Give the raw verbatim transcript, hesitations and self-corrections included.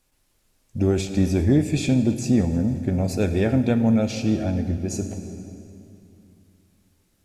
Durch diese höfischen Beziehungen genoss er während der Monarchie eine gewisse Popularität.